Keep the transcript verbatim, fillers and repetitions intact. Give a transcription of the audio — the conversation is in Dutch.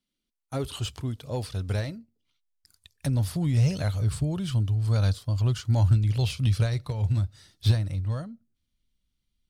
uitgesproeid over het brein. En dan voel je je heel erg euforisch, want de hoeveelheid van gelukshormonen die los van die vrijkomen zijn enorm.